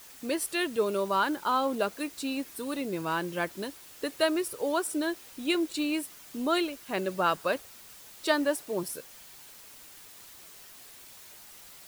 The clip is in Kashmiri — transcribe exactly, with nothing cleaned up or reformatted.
مسٹر ڈونووان آو لۄکٕٹۍ چیز ژوٗرِ نِوان رٹنہٕ تہٕ تٔمِس اوس نہٕ یم چیز مٔلۍ ہینہٕ باپت چندس پونٛسہٕ۔